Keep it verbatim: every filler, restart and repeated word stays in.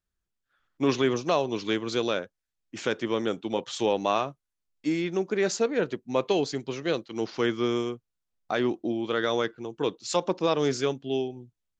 Nos livros, não. Nos livros ele é efetivamente uma pessoa má e não queria saber. Tipo, matou-o simplesmente. Não foi de... Ai, o, o dragão é que não... Pronto. Só para te dar um exemplo